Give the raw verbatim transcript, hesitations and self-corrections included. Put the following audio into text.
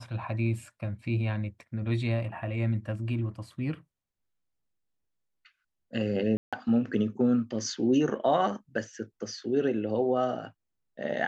العصر الحديث كان فيه يعني التكنولوجيا الحالية من تسجيل وتصوير؟ آه، لا، ممكن يكون تصوير اه بس التصوير اللي هو آه